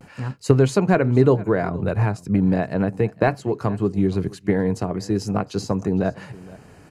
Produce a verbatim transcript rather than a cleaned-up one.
Yeah. So there's some kind of middle ground that has to be met. And I think that's what comes with years of experience. Obviously, this is not just something that